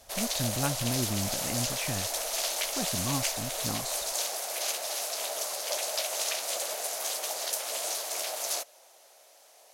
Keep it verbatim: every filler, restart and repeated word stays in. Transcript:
He looked in blank amazement at the empty chair. "Where's the master?" he asked.